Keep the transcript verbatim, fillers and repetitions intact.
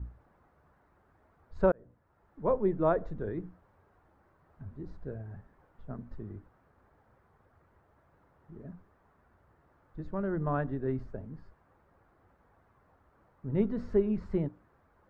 So, what we'd like to do, I'll just uh, jump to here. Just want to remind you these things. We need to see sin